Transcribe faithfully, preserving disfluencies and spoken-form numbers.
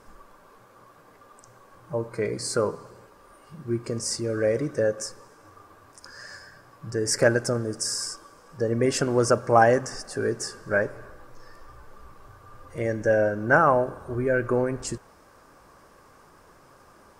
Okay, so we can see already that the skeleton, it's the animation was applied to it, right? And uh, now we are going to